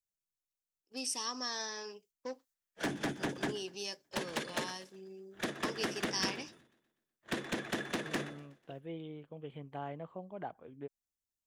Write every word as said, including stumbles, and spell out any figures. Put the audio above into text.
Vì sao mà Phúc muốn nghỉ việc ở uh, công việc hiện tại đấy? Ừm, tại vì công việc hiện tại nó không có đáp ứng được